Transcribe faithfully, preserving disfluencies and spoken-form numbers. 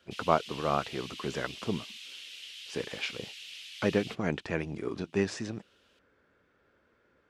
"About the variety of the chrysanthemum," said Ashley. "I don't mind telling you that this is an